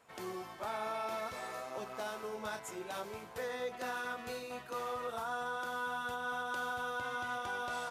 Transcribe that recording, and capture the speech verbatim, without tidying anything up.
הוא בא, אותנו מצילה מפגע מכל רע.